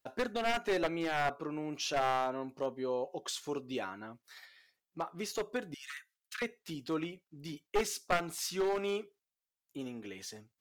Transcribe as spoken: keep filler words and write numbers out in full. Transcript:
Perdonate la mia pronuncia non proprio oxfordiana, ma vi sto per dire tre titoli di espansioni in inglese.